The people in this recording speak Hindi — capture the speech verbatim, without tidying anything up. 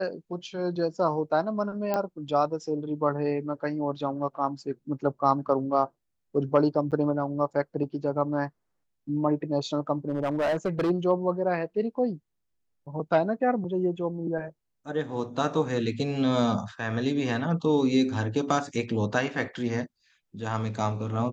कुछ जैसा होता है ना मन में यार, कुछ ज्यादा सैलरी बढ़े, मैं कहीं और जाऊंगा काम से, मतलब काम करूंगा, कुछ बड़ी कंपनी में जाऊंगा, फैक्ट्री की जगह मैं मल्टीनेशनल कंपनी में जाऊंगा। ऐसे ड्रीम जॉब वगैरह है तेरी कोई? होता है ना कि यार मुझे ये जॉब मिल जाए। अरे होता तो है, लेकिन फैमिली भी है ना, तो ये घर के पास एक लौता ही फैक्ट्री है जहाँ मैं काम कर रहा हूँ।